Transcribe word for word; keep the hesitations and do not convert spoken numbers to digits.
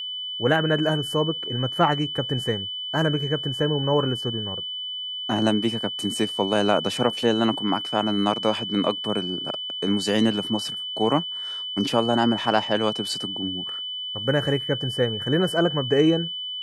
ولاعب النادي الاهلي السابق المدفعجي كابتن سامي. اهلا بك يا كابتن سامي، ومنور الاستوديو النهارده. اهلا بيك يا كابتن سيف، والله لا ده شرف ليا ان انا اكون معاك فعلا النهارده. واحد من اكبر ال- المذيعين اللي في مصر في الكوره، وان شاء الله نعمل حلقه حلوه تبسط الجمهور. ربنا يخليك يا كابتن سامي. خلينا اسالك مبدئيا،